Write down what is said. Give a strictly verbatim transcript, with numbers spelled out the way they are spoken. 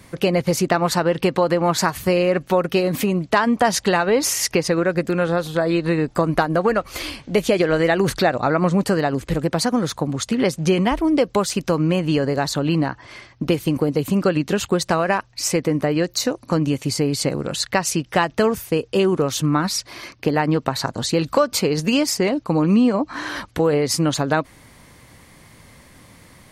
porque necesitamos saber qué podemos hacer, porque, en fin, tantas claves que seguro que tú nos vas a ir contando. Bueno, decía yo lo de la luz, claro, hablamos mucho de la luz, pero ¿qué pasa con los combustibles? Llenar un depósito medio de gasolina de cincuenta y cinco litros cuesta ahora setenta y ocho con dieciséis euros, casi catorce euros más que el año pasado. Si el coche es diésel, como el mío, pues nos saldrá